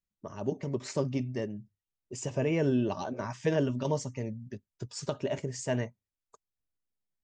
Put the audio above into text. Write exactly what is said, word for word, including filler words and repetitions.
مع ابوك كان بيبسطك جدا. السفريه الع- المعفنه اللي في جمصه كانت بتبسطك لاخر السنه.